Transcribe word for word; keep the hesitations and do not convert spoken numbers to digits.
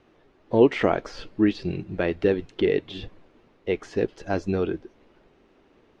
All tracks written by David Gedge, except as noted.